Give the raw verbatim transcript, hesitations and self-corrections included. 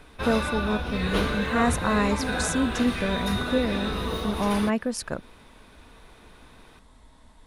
skillful workwoman and has eyes which see deeper and clearer than all microscope.